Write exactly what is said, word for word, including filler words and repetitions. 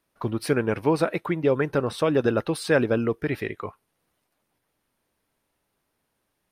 conduzione nervosa e quindi aumentano soglia della tosse a livello periferico.